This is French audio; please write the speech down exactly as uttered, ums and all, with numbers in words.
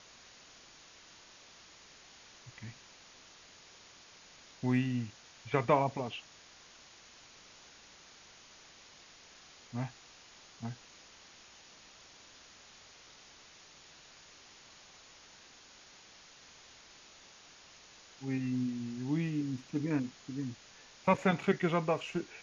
Ok. Oui, j'adore la plage. Ouais, ouais. Oui, oui, c'est bien, c'est bien. Ça, c'est un truc que j'adore. Je,